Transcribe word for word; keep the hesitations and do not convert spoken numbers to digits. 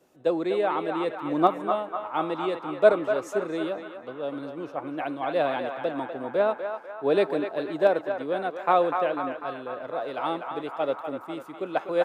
دورية، عمليات منظمة، عمليات مبرمجة سرية ما نجموش احنا نعلنوا عليها يعني قبل ما نقوموا بها، ولكن إدارة الديوانة تحاول تعلم الرأي العام باللي قاعدة تقوم فيه في كل الأحوال.